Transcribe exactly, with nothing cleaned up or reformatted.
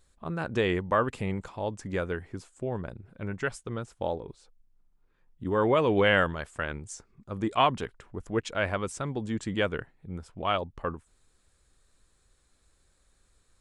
On that day, Barbicane called together his foremen and addressed them as follows. You are well aware, my friends, of the object with which I have assembled you together in this wild part of